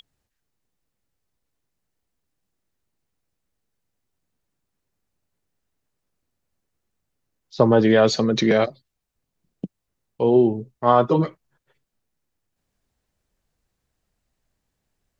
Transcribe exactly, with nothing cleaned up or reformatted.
समझ गया समझ गया। ओ हाँ तो मैं-